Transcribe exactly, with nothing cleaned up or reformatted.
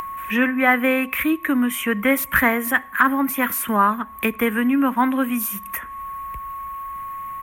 Je lui avais écrit que monsieur Desprez, avant-hier soir, était venu me rendre visite.